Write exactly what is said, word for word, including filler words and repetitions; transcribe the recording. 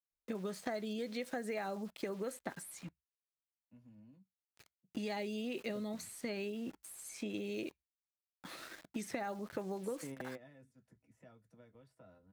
Eu gostaria de fazer algo que eu gostasse. Uhum. E aí, eu não sei se isso é algo que eu vou gostar. Se é, se é algo que tu vai gostar, né?